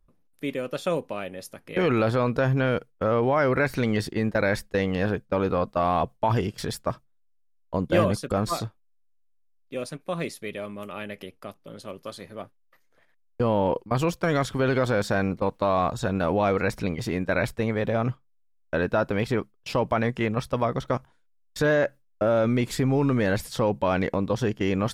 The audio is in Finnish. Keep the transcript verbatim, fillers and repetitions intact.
videota show-paineestakin. Kyllä, se on tehnyt uh, Why Wrestling is Interesting ja sitten oli tuota, Pahiksista on tehnyt Joo, kanssa. Pa- Joo, sen Pahis-videon mä oon ainakin katsonut, se oli tosi hyvä. Joo, mä suosittelen kanssa vilkaisee sen, tota, sen Why Wrestling is Interesting videon. Eli tämä, että miksi showpaini on kiinnostavaa, koska se, ö, miksi mun mielestä showpaini on tosi kiinnostavaa,